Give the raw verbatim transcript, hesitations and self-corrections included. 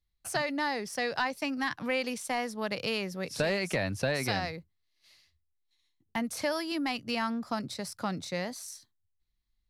So no. So I think that really says what it is. Which say is, it again. Say it again. So until you make the unconscious conscious,